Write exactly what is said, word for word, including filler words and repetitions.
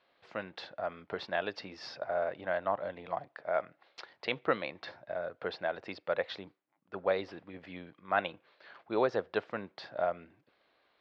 different um, personalities, uh, you know, and not only like um, temperament uh, personalities, but actually the ways that we view money. We always have different um,